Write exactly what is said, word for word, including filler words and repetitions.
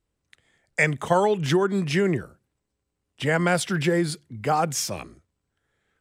And Carl Jordan Junior, Jam Master Jay's godson,